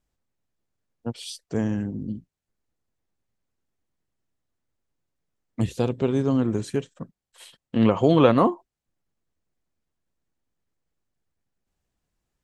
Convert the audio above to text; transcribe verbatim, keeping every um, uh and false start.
Este, estar perdido en el desierto. En la jungla, ¿no?